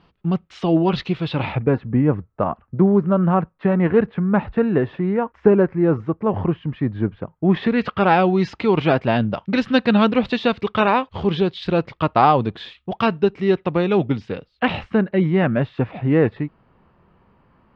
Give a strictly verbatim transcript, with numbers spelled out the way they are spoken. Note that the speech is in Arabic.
ما تصورش كيفاش رحبات بيا في الدار. دوزنا النهار الثاني غير تما حتى العشيه، سالات ليا الزطله وخرجت مشيت جبتها وشريت قرعه ويسكي ورجعت لعندها. جلسنا كنهضروا حتى شافت القرعه، خرجت شرات القطعه وداكشي وقادت ليا الطبيله وجلسات. احسن ايام عشتها في حياتي.